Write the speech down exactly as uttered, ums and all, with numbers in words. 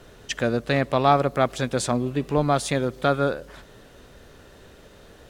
Tem a palavra para a apresentação do diploma a senhora deputada